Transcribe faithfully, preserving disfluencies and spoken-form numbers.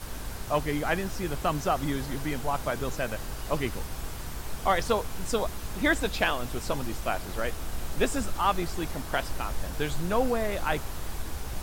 Okay, I didn't see the thumbs up. He was being blocked by Bill's head there. Okay, cool. All right, so so here's the challenge with some of these classes, right? This is obviously compressed content. There's no way I